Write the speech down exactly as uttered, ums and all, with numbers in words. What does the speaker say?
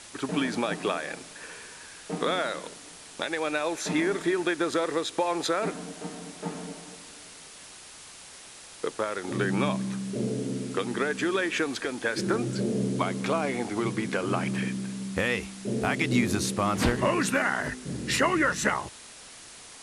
to please my client. Well, anyone else here feel they deserve a sponsor? Apparently not. Congratulations, contestant. My client will be delighted. Hey, I could use a sponsor. Who's there? Show yourself!